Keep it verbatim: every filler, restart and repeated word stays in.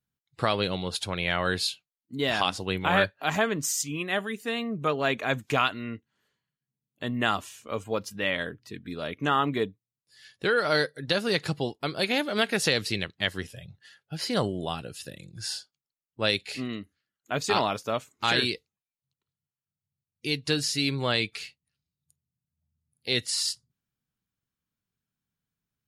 probably almost twenty hours. Yeah, possibly more. I, I haven't seen everything, but like I've gotten enough of what's there to be like, no, I'm good. There are definitely a couple. I'm like, I have, I'm not gonna say I've seen everything. I've seen a lot of things. Like, mm, I've seen uh, a lot of stuff. Sure. I. It does seem like it's